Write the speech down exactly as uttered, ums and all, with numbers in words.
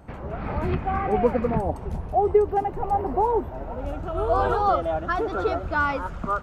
Oh, look at them all. Oh, they're gonna come on the boat. Oh, no. Hide the chip, guys.